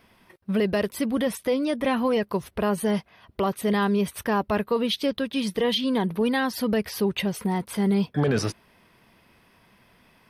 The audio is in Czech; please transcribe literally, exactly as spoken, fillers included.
V Liberci bude stejně draho jako v Praze. Placená městská parkoviště totiž zdraží na dvojnásobek současné ceny.